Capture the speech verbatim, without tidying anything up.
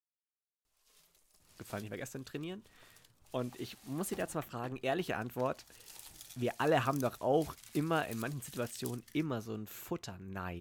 gefallen. Ich war gestern trainieren und ich muss dich jetzt mal fragen, ehrliche Antwort, wir alle haben doch auch immer in manchen Situationen immer so ein Futterneid.